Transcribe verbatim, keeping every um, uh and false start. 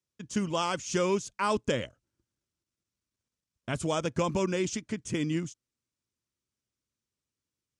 to live shows out there. That's why the Gumbo Nation continues